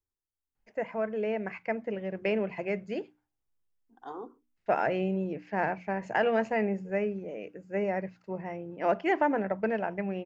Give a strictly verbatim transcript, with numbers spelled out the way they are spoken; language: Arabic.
حوار اللي هي محكمة الغربان والحاجات دي. اه. ف يعني ف... فاسأله مثلا ازاي ازاي عرفتوها يعني، او اكيد أنا فاهمة ان ربنا اللي علمه يعني.